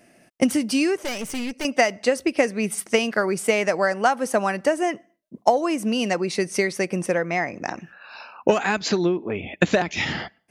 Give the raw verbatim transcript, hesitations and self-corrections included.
And so do you think, so you think that just because we think or we say that we're in love with someone, it doesn't always mean that we should seriously consider marrying them? Well, absolutely. In fact,